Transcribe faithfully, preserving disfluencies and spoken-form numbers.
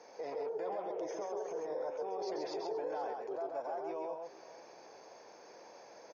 ברמן וקיסוס רצו שהם ישירו בלייב, אתה יודע, ברדיו